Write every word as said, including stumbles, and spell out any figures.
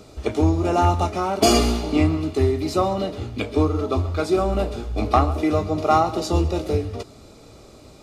Eppure la Packard, niente visone, neppur d'occasione, un panfilo comprato sol per te.